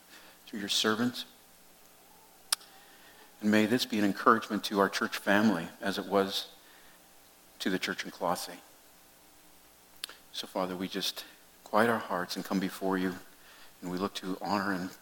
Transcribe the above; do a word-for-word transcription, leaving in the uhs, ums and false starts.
to your servant. And may this be an encouragement to our church family as it was to the church in Colossae. So, Father, we just quiet our hearts and come before you, and we look to honor and